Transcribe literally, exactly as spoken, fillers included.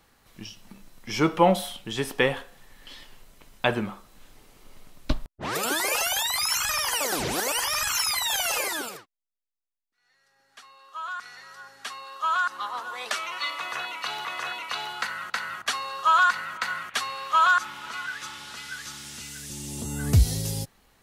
Je, je pense, j'espère. À demain.